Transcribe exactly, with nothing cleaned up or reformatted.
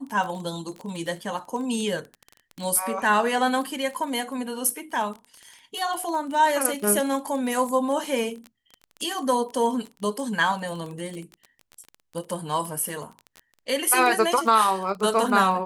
estavam dando comida que ela comia no hospital e ela não queria comer a comida do hospital. E ela falando, ah, eu sei que se eu não comer eu vou morrer. E o doutor, doutor Nau, né, o nome dele? doutor Nova, sei lá. Ele Não, é simplesmente... doutor Não, é doutor doutor Nau. Nau.